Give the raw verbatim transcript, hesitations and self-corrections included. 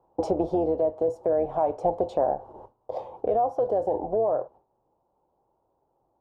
to be heated at this very high temperature. It also doesn't warp.